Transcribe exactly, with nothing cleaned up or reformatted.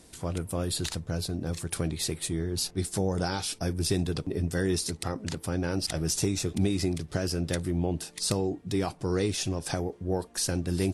what advised assistant president now for twenty-six years. Before that, I was in, the, in various departments of finance. I was Taoiseach, meeting the president every month. So the operation of how it works and the link